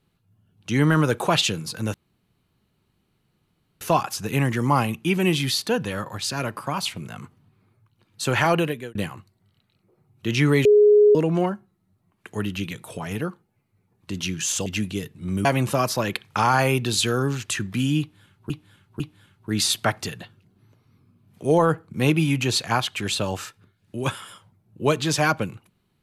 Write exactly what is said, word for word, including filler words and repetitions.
Do you remember the questions and the thoughts that entered your mind even as you stood there or sat across from them? So how did it go down? Did you raise a little more? Or did you get quieter? Did you soul? Did you get moved? Having thoughts like, I deserve to be re- re- respected. Or maybe you just asked yourself, what just happened?